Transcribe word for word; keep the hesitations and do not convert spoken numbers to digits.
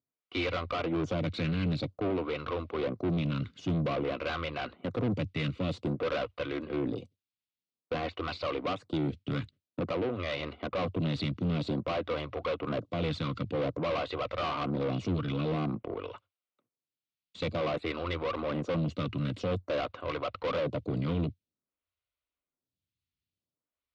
Kiiran karjui saadakseen äänensä kuuluvien rumpujen kuminan, symbaalien räminän ja trumpettien faskin töräyttelyn yli. Lähestymässä oli vaskiyhtye, jota lungeihin ja kautuneisiin punaisiin paitoihin pukeutuneet paliselkapojat valaisivat raahaamillaan suurilla lampuilla. Sekalaisiin univormoihin sonnustautuneet soittajat olivat koreita kuin joulu.